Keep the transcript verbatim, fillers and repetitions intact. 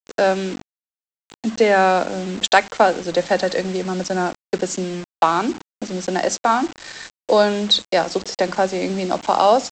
ähm, der ähm, steigt quasi, also der fährt halt irgendwie immer mit so einer gewissen Bahn, also mit so einer S-Bahn und ja, sucht sich dann quasi irgendwie ein Opfer aus